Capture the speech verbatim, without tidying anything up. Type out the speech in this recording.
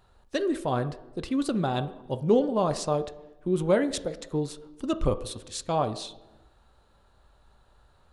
Then we find that he was a man of normal eyesight who was wearing spectacles for the purpose of disguise.